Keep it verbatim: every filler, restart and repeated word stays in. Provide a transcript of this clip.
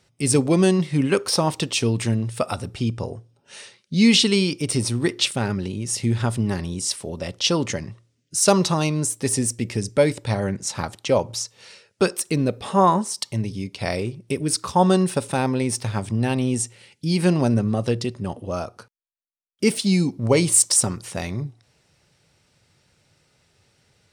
is a woman who looks after children for other people. Usually it is rich families who have nannies for their children. Sometimes this is because both parents have jobs. But in the past, in the U K, it was common for families to have nannies even when the mother did not work. If you waste something,